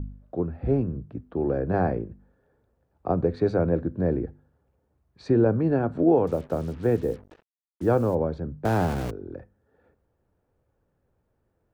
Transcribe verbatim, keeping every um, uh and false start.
kun henki tulee näin. Anteeksi, Jesaja neljäkymmentäneljä. Sillä minä vuodatan vedet janovaisen päälle.